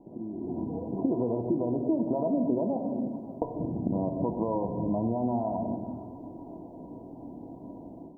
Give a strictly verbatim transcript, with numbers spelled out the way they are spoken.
Sí, revertir la elección, claramente, ganar. Nosotros mañana